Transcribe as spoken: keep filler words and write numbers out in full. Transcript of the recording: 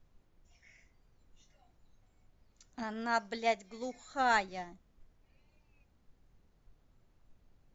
она блядь глухая